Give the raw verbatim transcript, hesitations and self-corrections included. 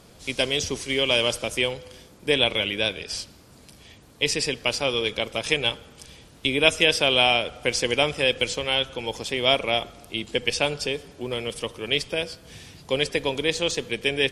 y también sufrió la devastación de las realidades. Ese es el pasado de Cartagena y gracias a la perseverancia de personas como José Ibarra y Pepe Sánchez, uno de nuestros cronistas, con este congreso se pretende